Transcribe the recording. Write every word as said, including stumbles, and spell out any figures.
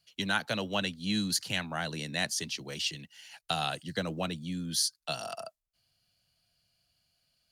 You're not going to want to use Cam Riley in that situation. Uh, you're going to want to use uh,